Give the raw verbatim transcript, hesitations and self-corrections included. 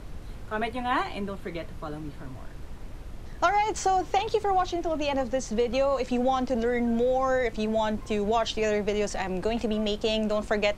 Comment nyo nga and don't forget to follow me for more. Alright, so thank you for watching till the end of this video. If you want to learn more, if you want to watch the other videos I'm going to be making, don't forget